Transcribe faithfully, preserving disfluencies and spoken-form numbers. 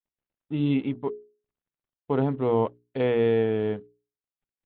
Y, y por, por ejemplo, eh,